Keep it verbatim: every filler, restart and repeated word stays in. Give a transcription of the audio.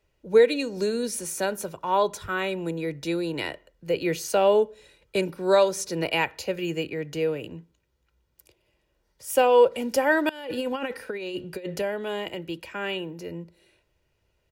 Where do you lose the sense of all time when you're doing it, that you're so engrossed in the activity that you're doing? So in Dharma, you want to create good Dharma and be kind and